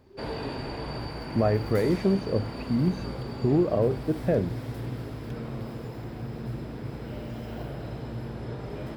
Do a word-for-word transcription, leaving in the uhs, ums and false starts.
Vibrations of peace throughout the tent.